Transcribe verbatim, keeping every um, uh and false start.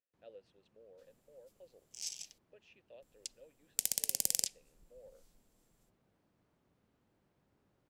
Alice was more and more puzzled, but she thought there was no use in saying anything more.